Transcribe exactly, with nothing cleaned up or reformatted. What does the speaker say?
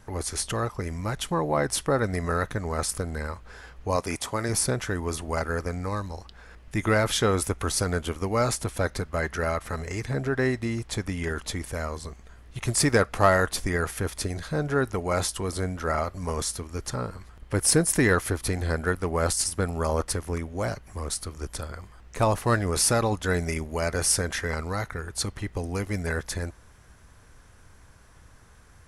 was historically much more widespread in the American West than now, while the twentieth century was wetter than normal. The graph shows the percentage of the West affected by drought from eight hundred A D to the year two thousand. You can see that prior to the year fifteen hundred, the West was in drought most of the time. But since the year fifteen hundred, the West has been relatively wet most of the time. California was settled during the wettest century on record, so people living there tend